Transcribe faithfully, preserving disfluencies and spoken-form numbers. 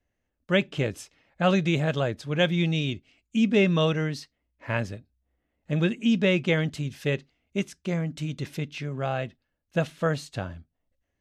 Brake kits, L E D headlights, whatever you need, eBay Motors has it. And with eBay Guaranteed Fit, it's guaranteed to fit your ride the first time.